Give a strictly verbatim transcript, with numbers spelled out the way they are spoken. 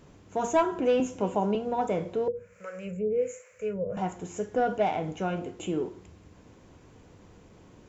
For some plays performing more than two maneuveres, they will have to circle back and join the queue.